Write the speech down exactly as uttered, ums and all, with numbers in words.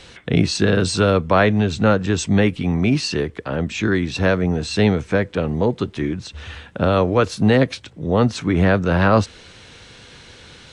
And he says, uh, Biden is not just making me sick. I'm sure he's having the same effect on multitudes. Uh, what's next once we have the House?